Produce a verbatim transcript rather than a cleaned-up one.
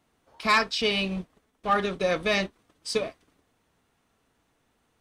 catching part of the event. So